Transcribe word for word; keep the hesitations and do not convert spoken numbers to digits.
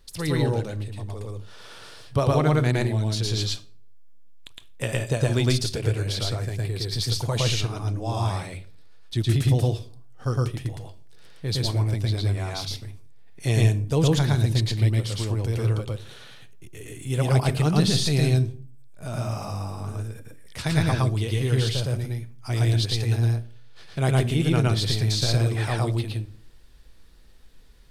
Three-year-old Emmy came up with them. But, but one, one of the many ones is, uh, that, that leads to bitterness, I think, is, is the question on why do people hurt people is, is one of the things Emmy asked me. And those, those kind of things can make us real bitter, but, you know, you know I, I can understand uh, kind of how we get here, Stephanie. I understand that. And I, and I can even understand, sadly, how we can